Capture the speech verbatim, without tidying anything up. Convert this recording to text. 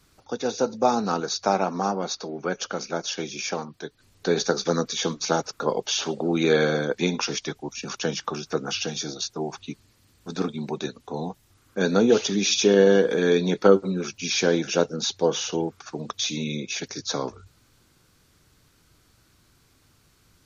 chociaż zadbana, ale stara, mała stołóweczka z lat sześćdziesiątych. To jest tak zwana tysiąclatka, obsługuje większość tych uczniów, część korzysta na szczęście ze stołówki w drugim budynku. No i oczywiście nie pełni już dzisiaj w żaden sposób funkcji świetlicowych.